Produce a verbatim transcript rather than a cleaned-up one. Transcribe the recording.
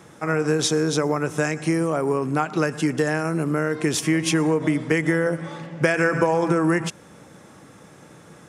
honor this is, I want to thank you. I will not let you down. America's future will be bigger, better, bolder, richer.